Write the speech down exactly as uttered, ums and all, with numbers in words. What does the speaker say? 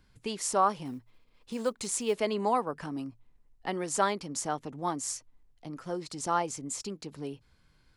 The thief saw him. He looked to see if any more were coming, and resigned himself at once, and closed his eyes instinctively.